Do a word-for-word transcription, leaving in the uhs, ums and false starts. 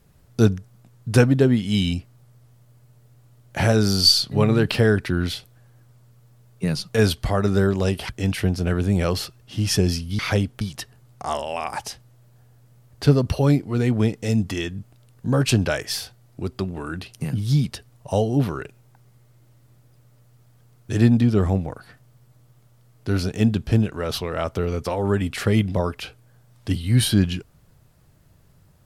the W W E has one of their characters, yes, as part of their like entrance and everything else. He says hype beat a lot, to the point where they went and did merchandise with the word yeah. yeet all over it. They didn't do their homework. There's an independent wrestler out there that's already trademarked the usage